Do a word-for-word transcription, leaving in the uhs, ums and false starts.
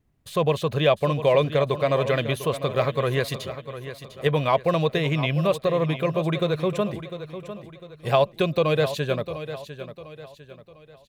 ଦଶ ବର୍ଷ ଧରି ଆପଣଙ୍କ ଅଳଙ୍କାର ଦୋକାନର ଜଣେ ବିଶ୍ୱସ୍ତ ଗ୍ରାହକ ରହିଆସିଛି, ଏବଂ ଆପଣ ମୋତେ ଏହି ନିମ୍ନ ସ୍ତରର ବିକଳ୍ପଗୁଡ଼ିକ ଦେଖାଉଛନ୍ତି? ଏହା ଅତ୍ୟନ୍ତ ନୈରାଶ୍ୟଜନକ।